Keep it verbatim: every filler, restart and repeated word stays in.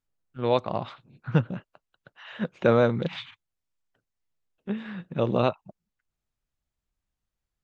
الواقعة. تمام ماشي. يلا.